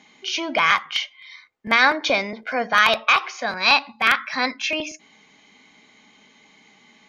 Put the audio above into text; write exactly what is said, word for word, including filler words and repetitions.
Chugach Mountains provide excellent backcountry skiing.